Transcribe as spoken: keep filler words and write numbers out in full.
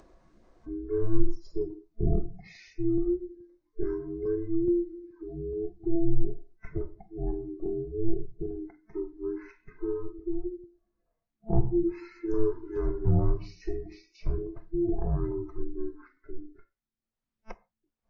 Leistungszentrum eingerichtet.